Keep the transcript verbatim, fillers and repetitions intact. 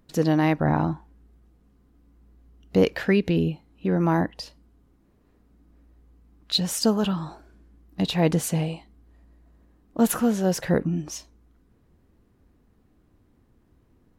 Did an eyebrow. Bit creepy, he remarked. Just a little, I tried to say. Let's close those curtains.